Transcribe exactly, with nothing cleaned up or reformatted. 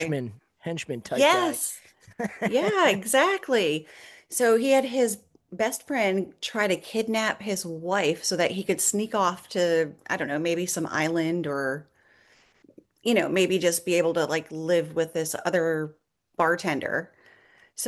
henchman, henchman type yes. guy. Yeah, exactly. So he had his best friend try to kidnap his wife so that he could sneak off to, I don't know, maybe some island or, you know, maybe just be able to like live with this other bartender. So